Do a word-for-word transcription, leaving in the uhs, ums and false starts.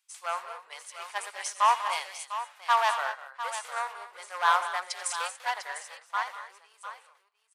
slow movements because of their small fins. However, this slow movement allows them to escape predators and find food easily.